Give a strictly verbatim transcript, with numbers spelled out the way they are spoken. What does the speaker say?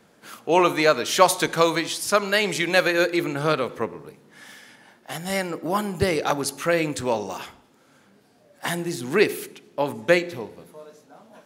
All of the others, Shostakovich, some names you never even heard of probably. And then one day I was praying to Allah, and this riff of Beethoven